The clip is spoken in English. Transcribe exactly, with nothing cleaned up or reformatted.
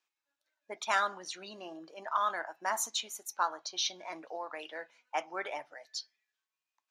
The town was renamed in honor of Massachusetts politician and orator Edward Everett.